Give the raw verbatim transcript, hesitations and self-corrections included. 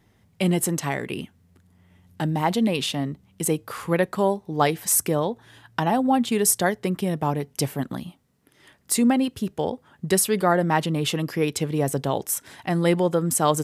in its entirety. Imagination is a critical life skill, and I want you to start thinking about it differently. Too many people disregard imagination and creativity as adults and label themselves